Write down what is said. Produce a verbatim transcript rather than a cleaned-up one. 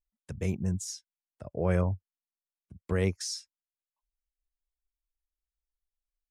the maintenance, the oil, the brakes.